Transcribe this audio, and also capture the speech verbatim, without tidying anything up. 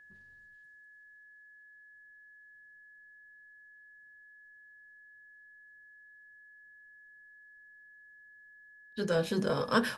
是的，是的啊，